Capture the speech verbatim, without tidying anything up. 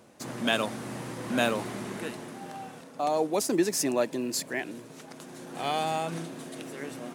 Metal. Metal. Good. Uh, what's the music scene like in Scranton? Um, if there is one.